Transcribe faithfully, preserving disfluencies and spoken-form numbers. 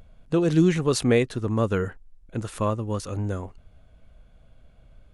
No allusion was made to the mother, and the father was unknown.